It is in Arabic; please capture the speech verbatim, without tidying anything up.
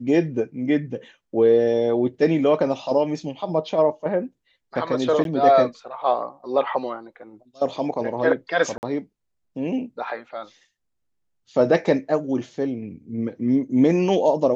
جدا جدا. و... والتاني اللي هو كان الحرامي اسمه محمد شرف، فاهم؟ محمد فكان شرف الفيلم ده ده كان، بصراحة الله يرحمه يعني، كان الله يرحمه، كان كان كار- رهيب، كان كارثة. رهيب. مم. ده حقيقي فعلا. فده كان اول فيلم م- م- منه اقدر